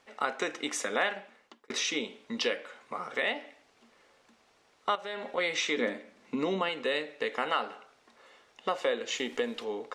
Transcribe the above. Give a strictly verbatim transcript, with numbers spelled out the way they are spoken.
atât X L R cât și jack mare, avem o ieșire numai de pe canal. La fel și pentru